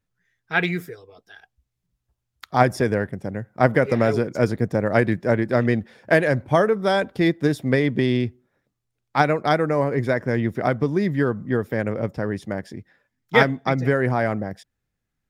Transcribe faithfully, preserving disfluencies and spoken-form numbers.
How do you feel about that? I'd say they're a contender. I've got yeah, them as a as a contender. I do. I do. I mean, and and part of that, Keith, this may be. I don't. I don't know exactly how you feel. I believe you're you're a fan of, of Tyrese Maxey. Yeah, I'm I'm very high on Maxey.